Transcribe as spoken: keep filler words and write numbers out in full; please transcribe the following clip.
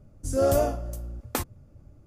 Sir.